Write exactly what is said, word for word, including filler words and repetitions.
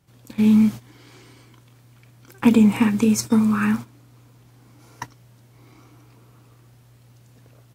And I didn't have these for a while.